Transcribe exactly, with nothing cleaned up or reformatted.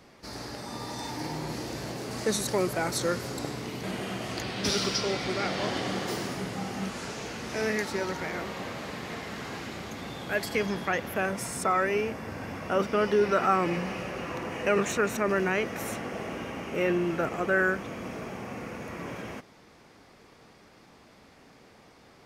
This is going faster. There's a control for that one. And then here's the other fan. I just came from Fright Fest, sorry. I was gonna do the um Amateur Summer Nights in the other